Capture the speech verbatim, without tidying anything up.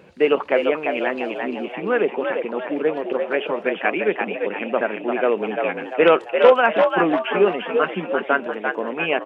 de los que habían en el año dos mil diecinueve, cosas que no ocurren en otros resorts del Caribe, como por ejemplo la República Dominicana. Pero todas las producciones más importantes de la economía